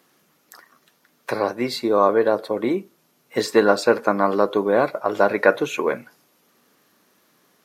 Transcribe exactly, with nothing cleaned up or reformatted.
Tradizio aberats hori ez dela zertan aldatu behar aldarrikatu zuen.